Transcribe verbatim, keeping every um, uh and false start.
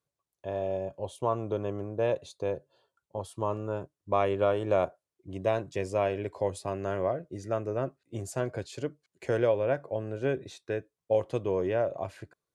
Eee, Osmanlı döneminde, işte, Osmanlı bayrağıyla giden Cezayirli korsanlar var. İzlanda'dan insan kaçırıp köle olarak onları, işte, Orta Doğu'ya, Afrika